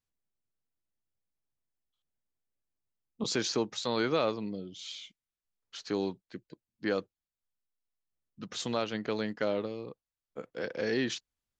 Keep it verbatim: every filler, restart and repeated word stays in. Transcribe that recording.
Não sei estilo de personalidade, mas estilo tipo de, a- de personagem que ele encara é, é isto.